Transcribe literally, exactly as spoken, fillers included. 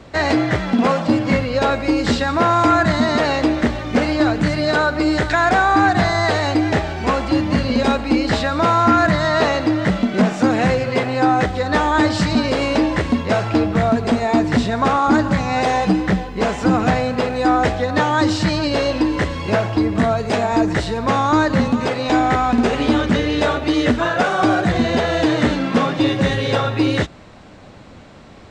موج دریا بی شمارن دریا دریا بی قرارن موج دریا بی شمارن یا سهیل یا کناشین یا کبادیت شمالن یا سهیل یا کناشین یا کبادیت شمالن دریا دریا دریا بی قرارن موج دریا بی